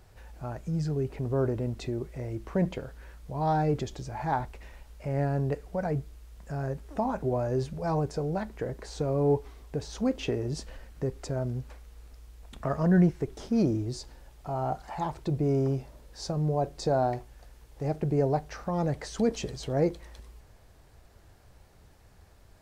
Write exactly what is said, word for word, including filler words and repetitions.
uh, easily converted into a printer. Why? Just as a hack. And what I uh, thought was, well, it's electric, so the switches that um, are underneath the keys uh, have to be somewhat, uh, they have to be electronic switches, right?